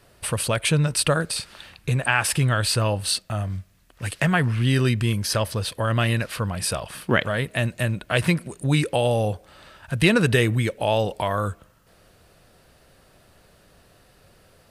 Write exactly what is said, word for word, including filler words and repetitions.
reflection that starts in asking ourselves, um, like, am I really being selfless, or am I in it for myself? Right. Right. And, and I think we all, at the end of the day, we all are